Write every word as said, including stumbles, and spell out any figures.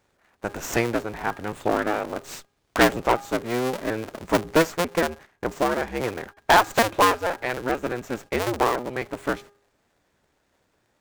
that the same doesn't happen in Florida. Let's grab some thoughts of you. And for this weekend in Florida, hang in there. Aston Plaza and Residences in Dubai will make the first